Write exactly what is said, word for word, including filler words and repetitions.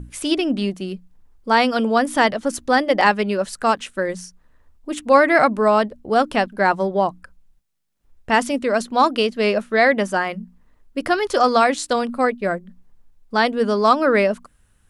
Exceeding beauty, lying on one side of a splendid avenue of Scotch firs, which border a broad, well-kept gravel walk. Passing through a small gateway of rare design, we come into a large stone courtyard, lined with a long array of